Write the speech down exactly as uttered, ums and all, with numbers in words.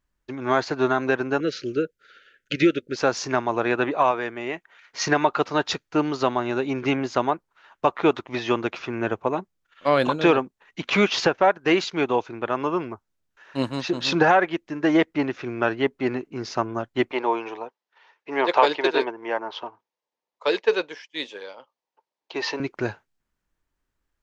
Bizim üniversite dönemlerinde nasıldı? Gidiyorduk mesela sinemalara ya da bir A V M'ye. Sinema katına çıktığımız zaman ya da indiğimiz zaman bakıyorduk vizyondaki filmlere falan. Aynen öyle. Atıyorum iki üç sefer değişmiyordu o filmler, anladın mı? Hı hı hı. Şimdi, Hı. şimdi her gittiğinde yepyeni filmler, yepyeni insanlar, yepyeni oyuncular. Bilmiyorum, Ya takip kalite de edemedim bir yerden sonra. kalite de düştü iyice ya. Kesinlikle.